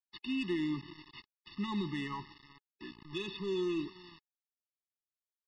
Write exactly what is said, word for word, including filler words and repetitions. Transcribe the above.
Ski-Doo, snowmobile, this whole